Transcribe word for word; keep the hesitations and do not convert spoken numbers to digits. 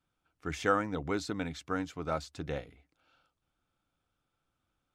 for sharing their wisdom and experience with us today.